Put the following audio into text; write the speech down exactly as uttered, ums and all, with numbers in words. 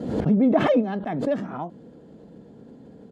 ไม่ได้งานแต่งเสื้อขาว